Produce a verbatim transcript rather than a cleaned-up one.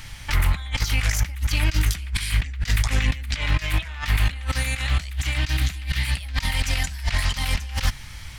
Мальчик с картинки, такой не для меня. Белые ботинки я надела, надела.